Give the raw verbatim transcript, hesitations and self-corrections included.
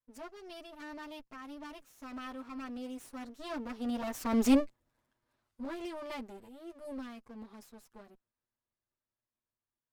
जब मेरी आमाले पारिवारिक समारोहमा मेरी स्वर्गीय बहिनीलाई सम्झिन्, मैले उनलाई धेरै गुमाएको महसुस गरेँ।